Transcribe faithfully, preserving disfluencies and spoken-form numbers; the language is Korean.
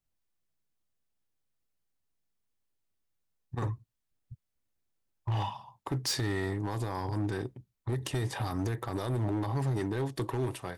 응. 아, 그치. 맞아. 근데 왜 이렇게 잘 안 될까? 나는 뭔가 항상 옛날부터 그런 걸 좋아해.